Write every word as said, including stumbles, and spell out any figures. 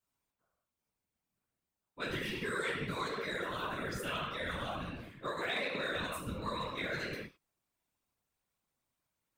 Whether you're in North Carolina or South Carolina or anywhere else in the world, you're the